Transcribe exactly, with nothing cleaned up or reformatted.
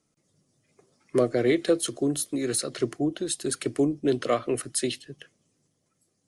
Margareta zugunsten ihres Attributes des gebundenen Drachen verzichtet.